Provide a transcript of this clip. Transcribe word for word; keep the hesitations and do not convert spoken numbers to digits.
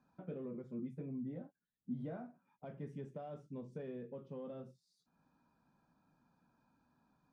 pero lo resolviste en un día y ya, a que si estás, no sé, ocho horas